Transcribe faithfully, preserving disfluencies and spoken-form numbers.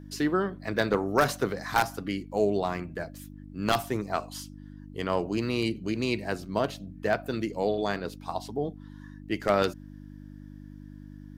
receiver, and then the rest of it has to be O-line depth, nothing else. You know, we need we need as much depth in the O-line as possible, because